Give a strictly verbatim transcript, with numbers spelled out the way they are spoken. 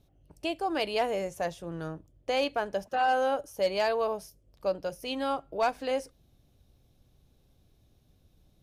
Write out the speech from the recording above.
¿Qué comerías de desayuno? Té y pan tostado, cereal, huevos con tocino, waffles